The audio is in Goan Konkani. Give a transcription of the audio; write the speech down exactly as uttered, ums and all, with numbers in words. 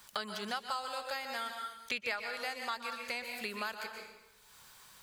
अंजुना पावलो काय ना टिट्या वयल्यान मागीर तें फ्ली मार्केट